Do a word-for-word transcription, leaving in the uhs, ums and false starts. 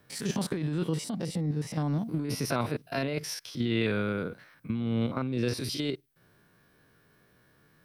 Parce que je pense que les deux autres aussi sont passionnés d'océan, non ? Oui, c'est ça. En fait, Alex, qui est euh, mon, un de mes associés,